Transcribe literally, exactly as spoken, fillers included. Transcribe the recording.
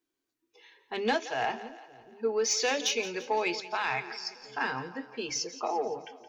Another, who was searching the boys' bags, found the piece of gold.